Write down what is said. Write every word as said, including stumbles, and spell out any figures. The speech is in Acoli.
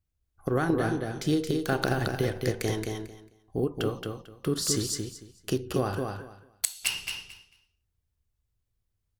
Rwanda tye ki kaka adek keken: Hutu, Tutsi ki Twa.